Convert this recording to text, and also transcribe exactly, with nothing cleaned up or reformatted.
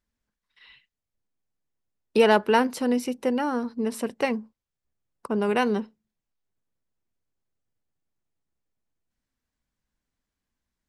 Y a la plancha no hiciste nada, ni el sartén, cuando grande.